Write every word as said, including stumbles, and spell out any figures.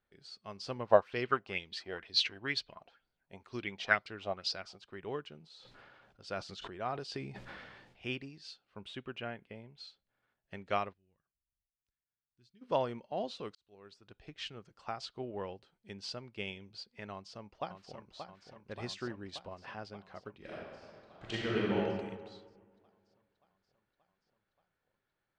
on some of our favorite games here at History Respawned, including chapters on Assassin's Creed Origins, Assassin's Creed Odyssey, Hades from Supergiant Games, and God of War. This new volume also explores the depiction of the classical world in some games and on some platforms, on some platforms that History Respawned hasn't covered yet, particularly mobile games.